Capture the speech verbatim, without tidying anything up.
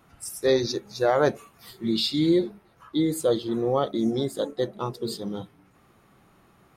J'arrête de réfléchir. Il s'agenouilla et mit sa tête entre ses mains.